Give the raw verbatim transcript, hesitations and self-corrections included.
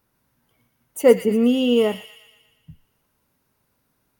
تدمير